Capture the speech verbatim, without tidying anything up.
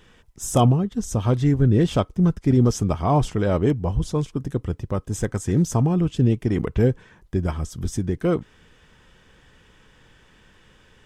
සමාජ සහජීවනය ශක්තිමත් කිරීම සඳහා ඕස්ට්‍රේලියාවේ බහුසංස්කෘතික ප්‍රතිපත්ති සැකසීම් සමාලෝචනය කිරීමට දෙදහස් විසි දෙක